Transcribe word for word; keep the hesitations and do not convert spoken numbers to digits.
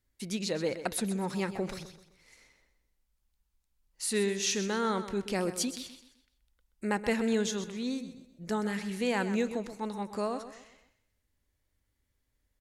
J'ai dit que j'avais absolument rien compris. Ce chemin un peu chaotique m'a permis aujourd'hui d'en arriver à mieux comprendre encore